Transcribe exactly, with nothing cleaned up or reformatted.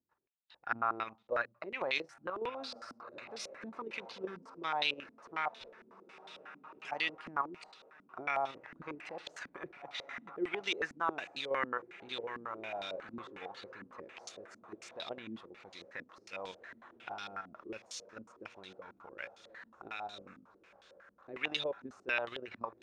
Um, but anyways, those this definitely concludes my top. I didn't count uh, cooking tips. It really is not your your uh, usual cooking tips. It's it's the unusual cooking tips. So uh, let's let's definitely go for it. Um, I really hope this uh, really helped